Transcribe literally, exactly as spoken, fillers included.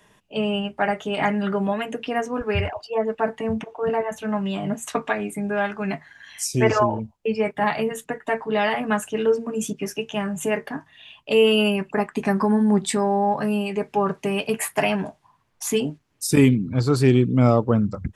eh, para que en algún momento quieras volver, o si hace parte un poco de la gastronomía de nuestro país, sin duda alguna. Sí, Pero sí. Villeta es espectacular, además que los municipios que quedan cerca eh, practican como mucho eh, deporte extremo, ¿sí? Sí, eso sí me he dado cuenta.